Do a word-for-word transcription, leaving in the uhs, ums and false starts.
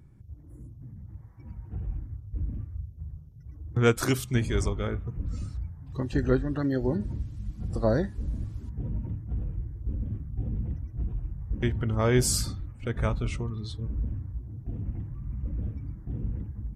Der trifft nicht, ist auch geil. Kommt hier gleich unter mir rum. Drei. Ich bin heiß. Auf der Karte schon, das ist so.